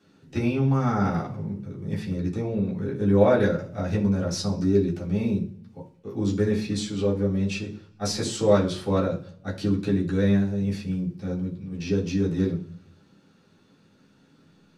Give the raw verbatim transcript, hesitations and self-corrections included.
tem uma, enfim, ele tem um, ele olha a remuneração dele também, os benefícios, obviamente, acessórios, fora aquilo que ele ganha, enfim, no, no dia a dia dele.